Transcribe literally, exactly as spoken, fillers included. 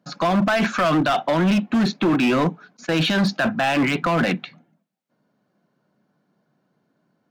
was compiled from the only two studio sessions the band recorded.